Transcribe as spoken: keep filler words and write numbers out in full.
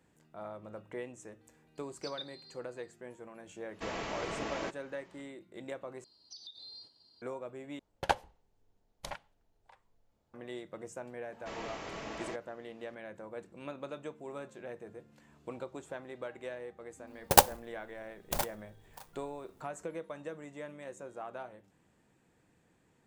आ, मतलब ट्रेन से, तो उसके बारे में एक छोटा सा एक्सपीरियंस उन्होंने शेयर किया और इससे पता चलता है कि इंडिया पाकिस्तान लोग अभी भी फैमिली पाकिस्तान में रहता होगा, किसी का फैमिली इंडिया में रहता होगा, मतलब जो पूर्वज रहते थे उनका कुछ फैमिली बढ़ गया है पाकिस्तान में, कुछ फैमिली आ गया है इंडिया में। तो खास करके पंजाब रीजन में ऐसा ज़्यादा है।